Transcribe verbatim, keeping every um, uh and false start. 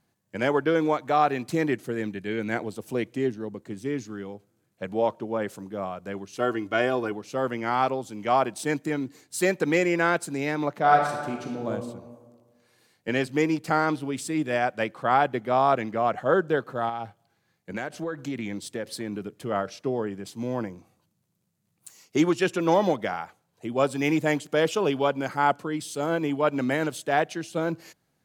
And they were doing what God intended for them to do, and that was afflict Israel, because Israel had walked away from God. They were serving Baal, they were serving idols, and God had sent them, sent the Midianites and the Amalekites to teach them a lesson. And as many times we see that, they cried to God, and God heard their cry, and that's where Gideon steps into the, to our story this morning. He was just a normal guy. He wasn't anything special. He wasn't a high priest's son. He wasn't a man of stature son.